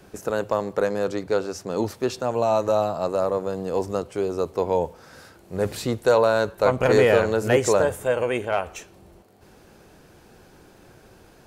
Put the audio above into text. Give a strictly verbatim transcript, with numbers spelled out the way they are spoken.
Na straně pan premiér říká, že jsme úspěšná vláda a zároveň označuje za toho nepřítele, tak pan premiér, je to nezvyklé. Nejste férový hráč.